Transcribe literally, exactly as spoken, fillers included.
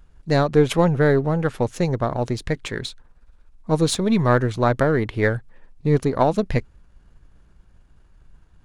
Now, there's one very wonderful thing about all these pictures. Although so many martyrs lie buried here, nearly all the pictures